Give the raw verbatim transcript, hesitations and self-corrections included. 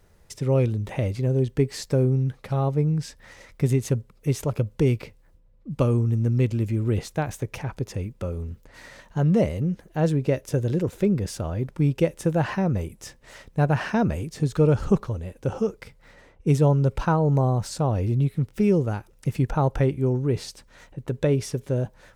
Mister Island head, you know, those big stone carvings, because it's a it's like a big bone in the middle of your wrist. That's the capitate bone. And then as we get to the little finger side, we get to the hamate. Now the hamate has got a hook on it. The hook is on the palmar side, and you can feel that if you palpate your wrist at the base of the